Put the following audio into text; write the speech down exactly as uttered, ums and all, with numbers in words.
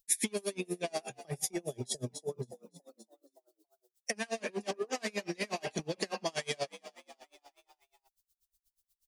feeling, uh, my feelings are important. And now, now where I am now, I can look out my, uh,